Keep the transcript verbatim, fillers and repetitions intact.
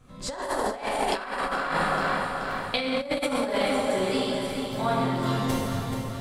Just the legs got and then the legs delete on